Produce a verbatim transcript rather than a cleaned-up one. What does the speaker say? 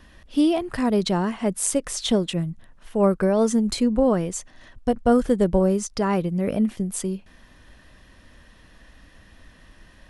He and Khadija had six children, four girls and two boys, but both of the boys died in their infancy.